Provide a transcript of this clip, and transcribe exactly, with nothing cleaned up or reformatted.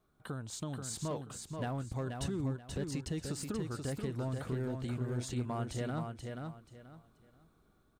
And Snow and Smoke. Smoke. Now in part now two, in part two Betsy takes Betsy us through takes her decade-long career at the University of Montana. Montana.